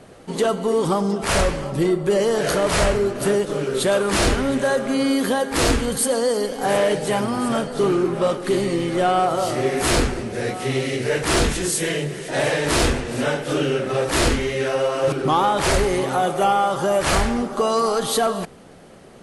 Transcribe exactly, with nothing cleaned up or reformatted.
जब हम तब भी बेखबर थे, शर्मिंदगी है तुझसे ऐ जन्नतुल बक़िया। शर्मिंदगी है तुझसे ऐ जन्नतुल बक़िया। माँ के अज़ा है हमको शब